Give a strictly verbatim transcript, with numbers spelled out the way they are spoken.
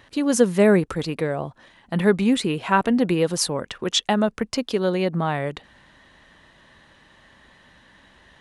He was a very pretty girl, and her beauty happened to be of a sort which Emma particularly admired.